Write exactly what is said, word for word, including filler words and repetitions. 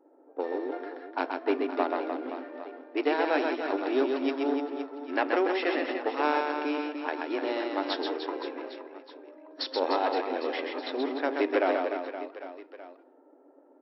Bůh a ty balony vydávají audioknihu nabroušené pohádky a jiné macůrky. Z pohádek Miloše Macůrka vybral